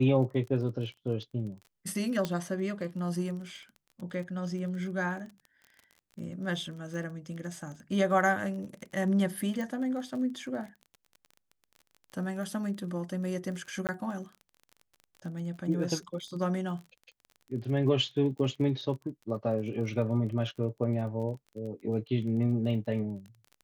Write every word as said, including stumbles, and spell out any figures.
Sabiam o que é que as outras pessoas tinham. Sim, ele já sabia o que é que nós íamos, o que é que nós íamos jogar, e- mas, mas era muito engraçado. E agora em- a minha filha também gosta muito de jogar. Também gosta muito. Volta e meia temos que jogar com ela. Também apanhou Eu, esse tam- gosto do dominó. eu também gosto, gosto muito, só porque lá está, eu, eu jogava muito mais com, com a minha avó. Eu, eu aqui nem, nem tenho